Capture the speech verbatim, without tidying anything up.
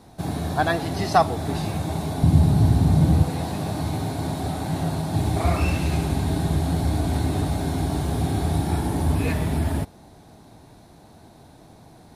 Kadang siji sabuk wis.